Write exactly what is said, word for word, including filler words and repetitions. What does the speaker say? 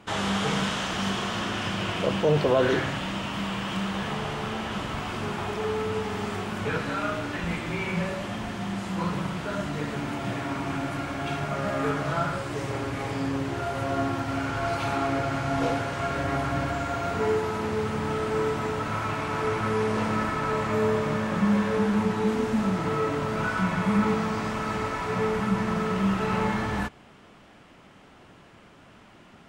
Telepon kembali.